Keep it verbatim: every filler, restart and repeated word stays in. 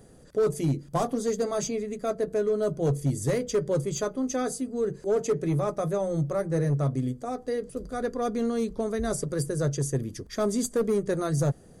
Pot fi patruzeci de mașini ridicate pe lună, pot fi zece, pot fi și atunci, asigur, orice privat avea un prag de rentabilitate sub care probabil nu îi convenea să presteze acest serviciu. Și am zis, trebuie internalizat.